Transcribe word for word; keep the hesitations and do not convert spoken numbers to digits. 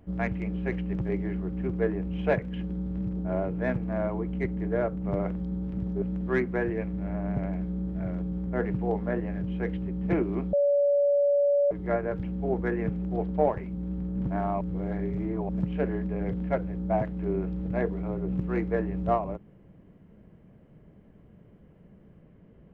nineteen sixty figures were two billion six. Uh, then uh, we kicked it up uh, to three billion uh, uh, thirty-four million in sixty-two. We got up to four billion four forty. Now uh, you considered uh, cutting it back to the neighborhood of three billion dollars.